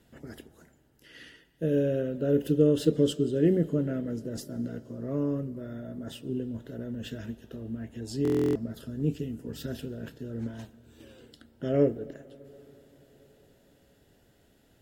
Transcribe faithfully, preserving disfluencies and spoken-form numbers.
صحبت بکنیم. در ابتدا سپاسگزاری میکنم از دستاندرکاران و مسئول محترم شهر کتاب مرکزی محمد خانی که این فرصت رو در اختیار من قرار دادند.